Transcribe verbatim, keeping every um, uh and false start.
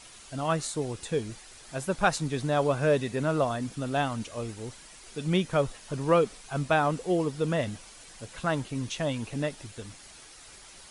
and I saw too, as the passengers now were herded in a line from the lounge oval, that Miko had roped and bound all of the men. A clanking chain connected them.